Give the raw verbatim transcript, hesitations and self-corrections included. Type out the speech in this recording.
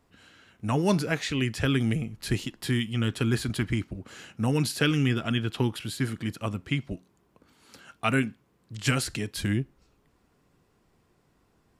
No one's actually telling me to to you know to listen to people. No one's telling me that I need to talk specifically to other people. I don't just get to.